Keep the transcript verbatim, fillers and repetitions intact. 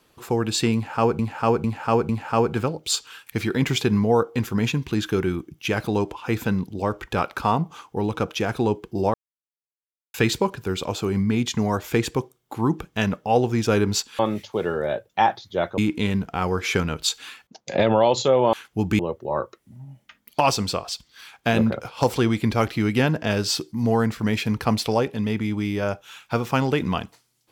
Look forward to seeing how it, how it, how it, how it develops. If you're interested in more information, please go to jackalope dash larp dot com or look up Jackalope LARP Facebook. There's also a Mage Noir Facebook group, and all of these items on Twitter at, at Jackalope in our show notes. And we're also on will be LARP. Awesome sauce. And okay. Hopefully we can talk to you again as more information comes to light, and maybe we uh, have a final date in mind.